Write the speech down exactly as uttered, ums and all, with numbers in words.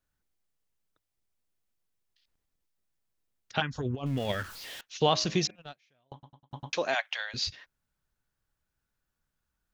Time for one more. Philosophies in a nutshell. Actors.